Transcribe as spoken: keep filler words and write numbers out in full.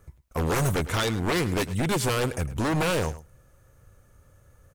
A one-of-a-kind ring that you designed at Blue Nile.